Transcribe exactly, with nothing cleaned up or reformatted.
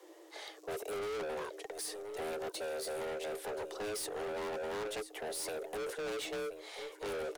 With inanimate objects, they're able to use the energy from the place or amount of an object to receive information and